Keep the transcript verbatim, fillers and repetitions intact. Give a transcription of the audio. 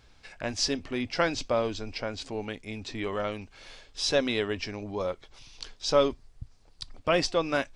and simply transpose and transform it into your own semi-original work. So based on that